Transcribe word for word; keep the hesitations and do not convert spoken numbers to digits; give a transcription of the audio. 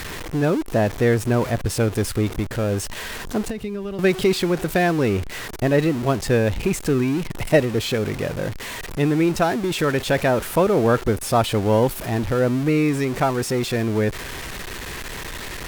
note that there's no episode this week because I'm taking a little vacation with the family, and I didn't want to hastily edit a show together. In the meantime, be sure to check out Photo Work with Sasha Wolf and her amazing conversation with